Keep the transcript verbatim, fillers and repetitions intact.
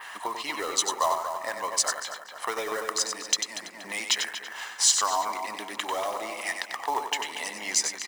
For heroes were Bach and Mozart, for they represented to him nature, strong individuality, and poetry in music.